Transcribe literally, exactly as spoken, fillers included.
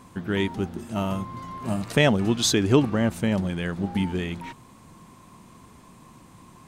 Great, but uh, uh, family, we'll just say the Hildebrand family there, we'll be vague.